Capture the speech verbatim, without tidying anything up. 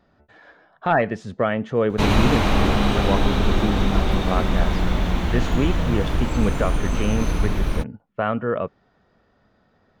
Hi, this is Brian Choi with the Food Institute, and welcome to the Food Institute podcast. This week, we are speaking with Doctor James Richardson, founder of